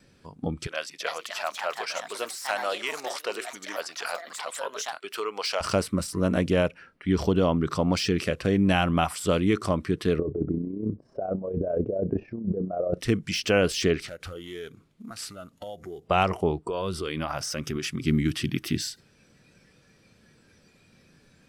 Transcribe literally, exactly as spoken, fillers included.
ممکن از یه جهاتی کمتر باشن، بازم صنایع مختلف می‌بینیم از این جهت متفاوتن. به طور مشخص مثلا اگر توی خود آمریکا ما شرکت‌های نرم افزاری کامپیوتر رو ببینیم، سرمایه درگردشون به مراتب بیشتر از شرکت‌های مثلا آب و برق و گاز و اینا هستن که بهش میگیم یوتیلیتیز.